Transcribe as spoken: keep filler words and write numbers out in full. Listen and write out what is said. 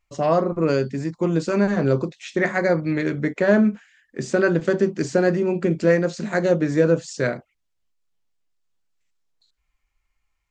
الاسعار تزيد كل سنه. يعني لو كنت بتشتري حاجه ب- بكام السنه اللي فاتت، السنه دي ممكن تلاقي نفس الحاجه بزياده في السعر.